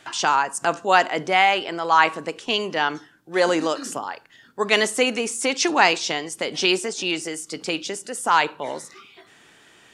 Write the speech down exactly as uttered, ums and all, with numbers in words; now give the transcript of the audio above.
Shots of what a day in the life of the kingdom really looks like. We're going to see these situations that Jesus uses to teach his disciples